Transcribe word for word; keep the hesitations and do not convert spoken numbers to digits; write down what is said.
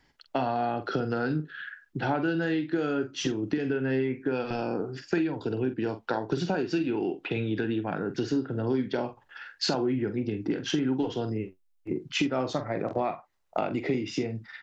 啊、呃可能他的那一个酒店的那一个费用可能会比较高，可是它也是有便宜的地方的，只是可能会比较稍微远一点点。所以如果说你去到上海的话，啊、呃你可以先